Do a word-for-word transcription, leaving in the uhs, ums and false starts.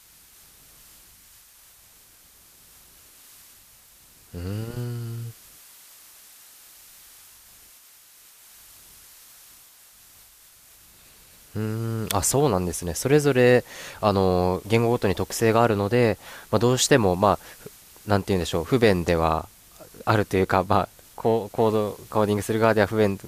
うーん。うーん、あ、そうなんですね。それぞれ、あの、言語ごとに特性があるので、まあ、どうしても、まあ、ふなんて言うんでしょう、不便ではあるというか、まあ、コーコード、コーディングする側では不便